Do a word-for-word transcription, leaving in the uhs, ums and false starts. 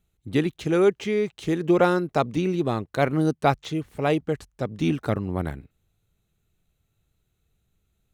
ییٚلہِ کھلٲڑۍ چھِ کھیلہِ دوران تبدیٖل یِوان کرنہٕ، تتھ چھِ فلای پٮ۪ٹھ تبدیٖل کرُن وَنان۔